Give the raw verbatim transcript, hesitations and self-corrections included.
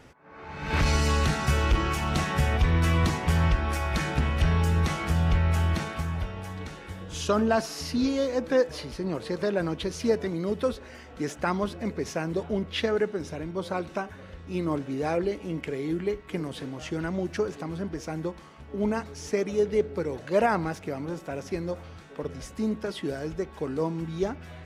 Son las siete, sí señor, siete de la noche, siete minutos, y estamos empezando un chévere pensar en voz alta, inolvidable, increíble, que nos emociona mucho. Estamos empezando una serie de programas que vamos a estar haciendo por distintas ciudades de Colombia,